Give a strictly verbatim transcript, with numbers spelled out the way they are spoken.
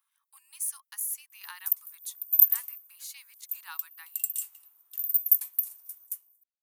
ਉੱਨੀ ਸੌ ਅੱਸੀ ਦੇ ਆਰੰਭ ਵਿੱਚ ਉਹਨਾਂ ਦੇ ਪੇਸ਼ੇ ਵਿੱਚ ਗਿਰਾਵਟ ਆਈ।